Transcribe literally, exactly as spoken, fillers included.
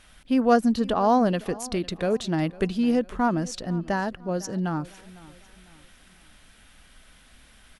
He wasn't at all in a fit state to go tonight, but he had promised, and that was enough.